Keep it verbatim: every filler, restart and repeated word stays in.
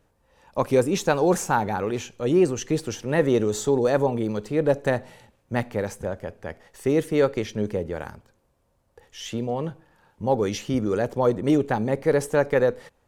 aki az Isten országáról és a Jézus Krisztus nevéről szóló evangéliumot hirdette, megkeresztelkedtek, férfiak és nők egyaránt. Simon maga is hívő lett, majd miután megkeresztelkedett,